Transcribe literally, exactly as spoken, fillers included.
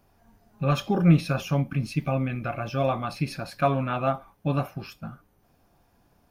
Les cornises són principalment de rajola massissa escalonada o de fusta.